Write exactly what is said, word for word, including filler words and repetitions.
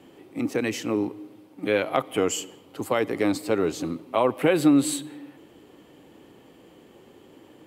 international uh, actors to fight against terrorism. Our presence